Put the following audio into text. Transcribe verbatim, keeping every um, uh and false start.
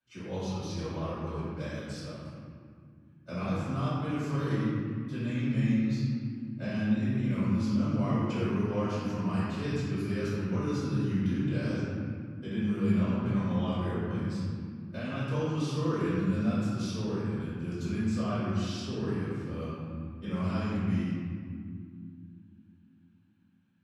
but you also see a lot of really bad stuff. And I've not been afraid to name names. And, in, you know, in this memoir, which I wrote largely for my kids, because they asked me, what is it that you do, Dad? They didn't really know. I've been on a lot of airplanes. And I told them the story, and, and that's the story. And it, it's an insider's story of, uh, you know, how you be